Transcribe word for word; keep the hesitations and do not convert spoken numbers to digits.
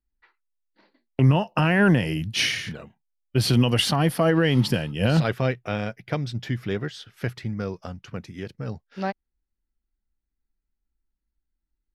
Not Iron Age. No. This is another sci-fi range then, yeah? Sci-fi. Uh, it comes in two flavors, fifteen mil and twenty-eight mil. Nice.